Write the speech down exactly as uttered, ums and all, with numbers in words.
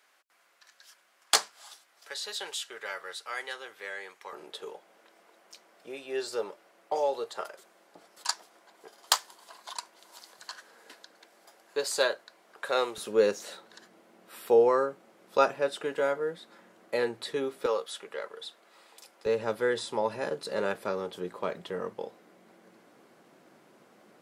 Precision screwdrivers are another very important tool. You use them all the time. This set comes with four flathead screwdrivers and two Phillips screwdrivers. They have very small heads and I found them to be quite durable.